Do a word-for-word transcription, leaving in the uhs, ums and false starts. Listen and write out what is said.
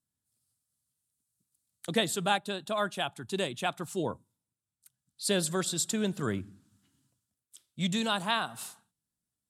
Okay, so back to, to our chapter today, chapter four. Says verses two and three, you do not have